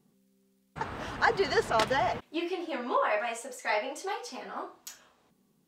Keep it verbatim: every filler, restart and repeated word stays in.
I do this all day. You can hear more by subscribing to my channel